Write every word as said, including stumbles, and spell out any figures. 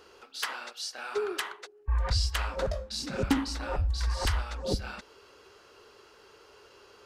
Stop, stop, stop, stop, stop, stop, stop.